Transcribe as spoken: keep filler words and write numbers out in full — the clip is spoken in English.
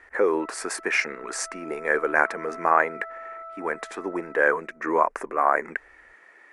Cold suspicion was stealing over Latimer's mind. He went to the window and drew up the blind.